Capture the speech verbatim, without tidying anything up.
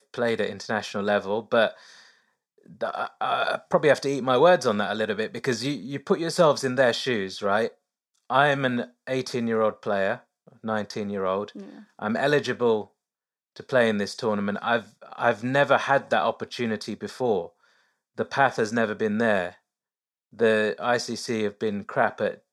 played at international level, but I, I probably have to eat my words on that a little bit, because you, you put yourselves in their shoes, right? I'm an eighteen-year-old player, nineteen-year-old. Yeah. I'm eligible to play in this tournament. I've I've never had that opportunity before. The path has never been there. The I C C have been crap at